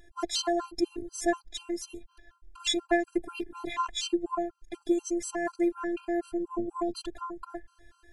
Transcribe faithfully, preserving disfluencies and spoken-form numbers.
A child in South Jersey. She wears the green red hat she wore, and gazing sadly round her from the world to conquer.